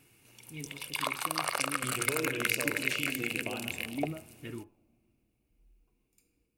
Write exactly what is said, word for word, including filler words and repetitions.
Y devoted himself chiefly to botany. Lima, Perú.